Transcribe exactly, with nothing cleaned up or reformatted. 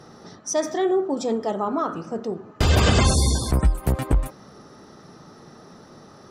શસ્ત્રનું પૂજન કરવામાં આવ્યું હતું।